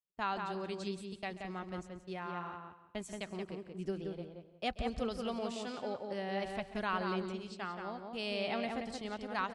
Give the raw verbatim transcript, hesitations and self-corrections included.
registica, insomma penso sia, penso sia comunque di dovere. E appunto lo slow motion o eh, effetto rallenti, diciamo, che è un effetto cinematografico